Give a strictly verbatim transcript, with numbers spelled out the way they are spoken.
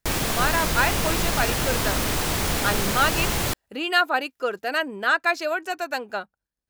मारा भायर पयशे फारीक करतात, आनी मागीर रिणां फारीक करतना नाका शेवट जाता तांकां.